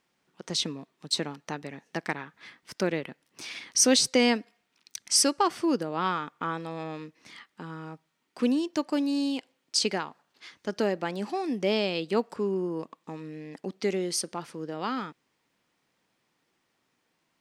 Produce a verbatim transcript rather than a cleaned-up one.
私ももちろん食べる。だから太れる。そしてスーパーフードはあのあ国と国違う。例えば日本でよく、うん、売ってるスーパーフードは